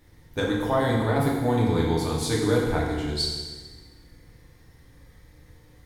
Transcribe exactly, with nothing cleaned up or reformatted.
that requiring graphic warning labels on cigarette packages